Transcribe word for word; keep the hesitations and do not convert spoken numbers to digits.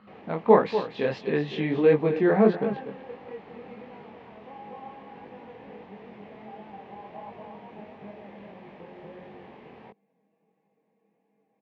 Of course, just as you live with your husband.